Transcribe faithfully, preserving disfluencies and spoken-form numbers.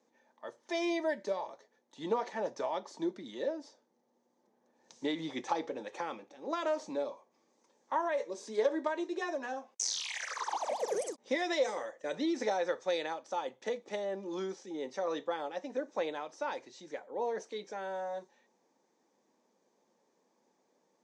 Our favorite dog. Do you know what kind of dog Snoopy is? Maybe you could type it in the comment and let us know. All right, let's see everybody together now. Here they are. Now these guys are playing outside. Pigpen, Lucy, and Charlie Brown. I think they're playing outside because she's got roller skates on.